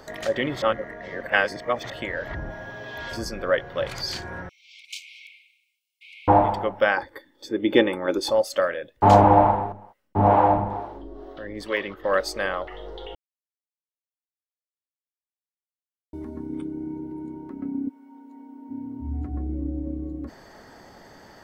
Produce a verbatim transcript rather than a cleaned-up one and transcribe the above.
I do need to over here, as it's crossed here. This isn't the right place. I need to go back to the beginning where this all started. Where he's waiting for us now.